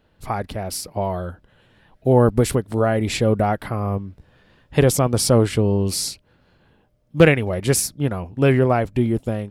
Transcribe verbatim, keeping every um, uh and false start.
podcasts are, or bushwick variety show dot com. Hit us on the socials. But anyway, just, you know, live your life, do your thing.